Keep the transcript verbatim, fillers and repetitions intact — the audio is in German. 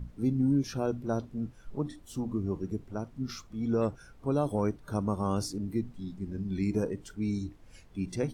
Vinylschallplatten und zugehörige Plattenspieler, Polaroid-Kameras im gediegenen Lederetui. Die